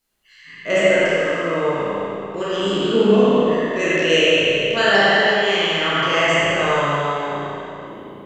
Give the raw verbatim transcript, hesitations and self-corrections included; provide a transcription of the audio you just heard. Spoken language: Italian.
È stato un incubo perché poi alla fine, no, che è stato